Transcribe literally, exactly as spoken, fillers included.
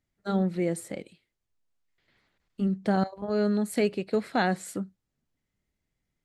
não ver a série. Então, eu não sei o que que eu faço.